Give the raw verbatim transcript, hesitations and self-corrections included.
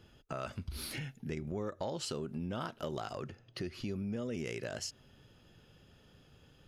Uh, they were also not allowed to humiliate us.